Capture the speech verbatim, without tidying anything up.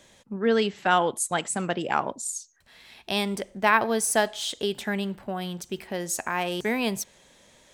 really felt like somebody else. And that was such a turning point because I experienced